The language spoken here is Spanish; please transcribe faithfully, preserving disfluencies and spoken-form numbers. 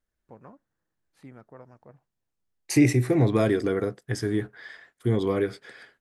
¿no? Sí, me acuerdo, me acuerdo. Sí, sí, fuimos varios, la verdad, ese día. Fuimos varios.